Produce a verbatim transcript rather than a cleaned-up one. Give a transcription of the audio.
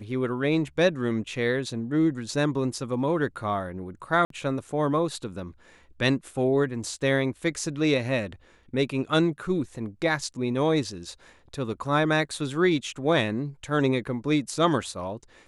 He would arrange bedroom chairs in rude resemblance of a motor car and would crouch on the foremost of them, bent forward and staring fixedly ahead, making uncouth and ghastly noises, till the climax was reached when, turning a complete somersault,